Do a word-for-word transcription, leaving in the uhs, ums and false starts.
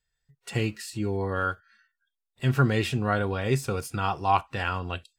takes your information right away, so it's not locked down. Like